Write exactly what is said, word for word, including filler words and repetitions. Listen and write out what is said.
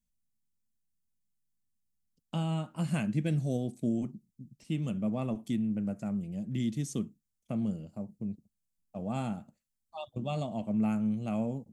อ่าอาหารที่เป็นโฮลฟู้ดที่เหมือนแบบว่าเรากินเป็นประจำอย่างเงี้ยดีที่สุดเสมอครับคุณแต่ว่าถ้าสมมติว่าเราออกกำลังแล้ว